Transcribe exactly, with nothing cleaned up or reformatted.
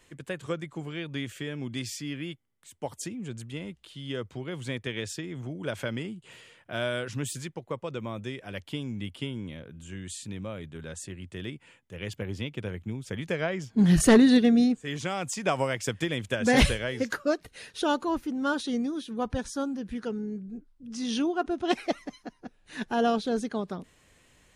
Et peut-être redécouvrir des films ou des séries sportives, je dis bien, qui euh, pourraient vous intéresser, vous, la famille. Euh, je me suis dit, pourquoi pas demander à la king des kings du cinéma et de la série télé, Thérèse Parisien, qui est avec nous. Salut Thérèse. Salut Jérémy. C'est gentil d'avoir accepté l'invitation, ben, Thérèse. Écoute, je suis en confinement chez nous, je vois personne depuis comme dix jours à peu près. Alors, je suis assez contente.